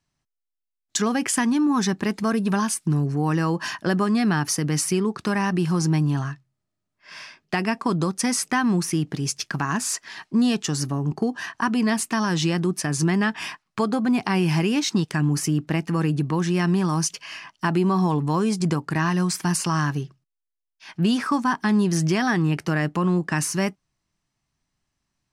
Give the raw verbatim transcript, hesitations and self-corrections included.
Človek sa nemôže pretvoriť vlastnou vôľou, lebo nemá v sebe silu, ktorá by ho zmenila. Tak ako do cesta musí prísť kvas, niečo zvonku, aby nastala žiaduca zmena, podobne aj hriešnika musí pretvoriť Božia milosť, aby mohol vojsť do kráľovstva slávy. Výchova ani vzdelanie, ktoré ponúka svet,